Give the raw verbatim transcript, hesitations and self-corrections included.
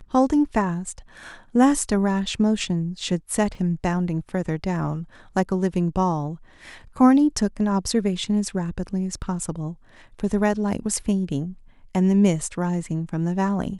holding fast, lest a rash motion should set him bounding further down, like a living ball. Corny took an observation as rapidly as possible, for the red light was fading, and the mist rising from the valley.